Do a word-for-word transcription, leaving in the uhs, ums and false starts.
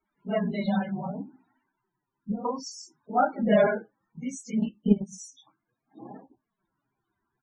when they are one, knows what their destiny is.